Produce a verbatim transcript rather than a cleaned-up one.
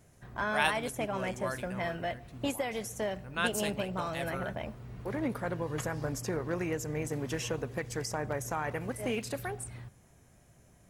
Um, I just take all my tips from him, but he's there just to beat me in ping pong and that kind of thing. What an incredible resemblance, too. It really is amazing. We just showed the picture side by side. And what's the age difference?